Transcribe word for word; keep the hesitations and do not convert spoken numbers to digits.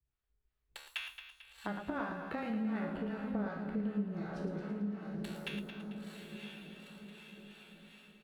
Apar ka ineno kit apar kelo mia acel.